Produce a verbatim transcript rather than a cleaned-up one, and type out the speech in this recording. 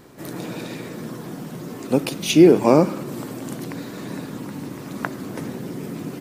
Look at you, huh?